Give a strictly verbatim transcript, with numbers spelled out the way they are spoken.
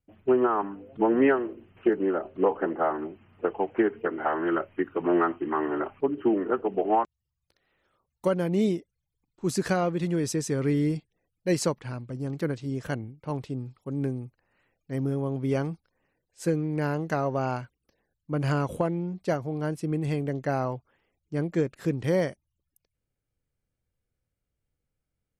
ห้วยงามวังเมียงเขตนี่แหละรอแคมทางนี่แต่เขาเขตแคมทางนี่แหละติดกับโรงงานสิมังนี่แหละคนสูงแล้วก็บ่ฮอดก่อนหน้านี้ผู้สื่อข่าววิทยุเอเสรีได้สอบถามไปยังเจ้าหน้าที่ขั้นท้องถิ่นคนหนึ่งในเมืองวังเวียงซึ่งนางกล่าวว่าปัญหาควันจากโรงงานซีเมนต์แห่งดังกล่าวยังเกิดขึ้นแท้